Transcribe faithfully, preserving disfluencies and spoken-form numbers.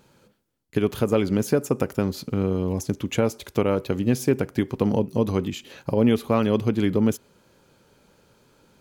Keď odchádzali z mesiaca, tak ten, vlastne tú časť, ktorá ťa vyniesie, tak ty ju potom odhodíš. A oni ju schválne odhodili do mesiaca.